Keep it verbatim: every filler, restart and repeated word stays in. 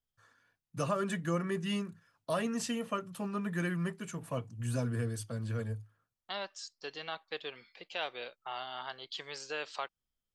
Daha önce görmediğin aynı şeyin farklı tonlarını görebilmek de çok farklı. Güzel bir heves bence hani. Evet, dediğine hak veriyorum. Peki abi, aa, hani ikimiz de farklı